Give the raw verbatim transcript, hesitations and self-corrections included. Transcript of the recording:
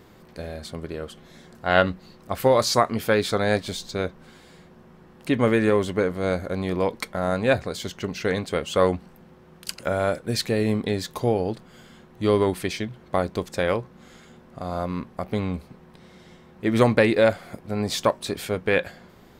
uh, some videos. Um, I thought I'd slap my face on here just to give my videos a bit of a, a new look, and yeah, let's just jump straight into it. So uh, this game is called Eurofishing by Dovetail. Um, I've been, it was on beta, then they stopped it for a bit,